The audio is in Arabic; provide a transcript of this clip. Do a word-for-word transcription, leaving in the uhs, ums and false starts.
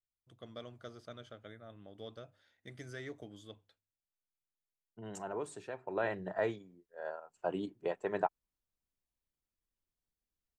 كان بقالهم كذا سنة شغالين على الموضوع ده، يمكن زيكم بالظبط. مم، انا بص شايف والله ان اي آه، فريق بيعتمد